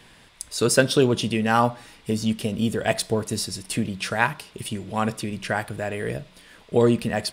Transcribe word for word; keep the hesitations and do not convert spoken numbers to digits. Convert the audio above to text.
So essentially what you do now is you can either export this as a two D track if you want a two D track of that area, or you can export